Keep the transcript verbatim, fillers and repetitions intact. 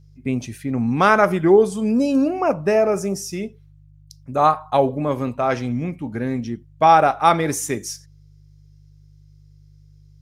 pente fino maravilhoso, nenhuma delas em si dá alguma vantagem muito grande para a Mercedes.